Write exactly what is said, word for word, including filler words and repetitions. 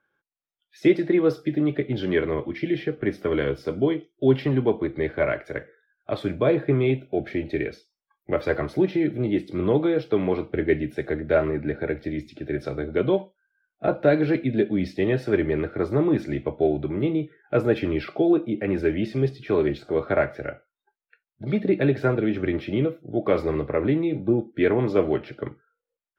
Все эти три воспитанника инженерного училища представляют собой очень любопытные характеры, а судьба их имеет общий интерес. Во всяком случае, в ней есть многое, что может пригодиться как данные для характеристики тридцатых годов, а также и для уяснения современных разномыслий по поводу мнений о значении школы и о независимости человеческого характера. Дмитрий Александрович Брянчанинов в указанном направлении был первым заводчиком.